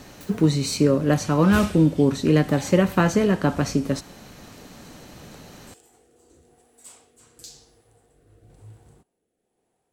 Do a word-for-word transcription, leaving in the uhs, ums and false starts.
Oposició, la segona el concurs i la tercera fase la capacitació.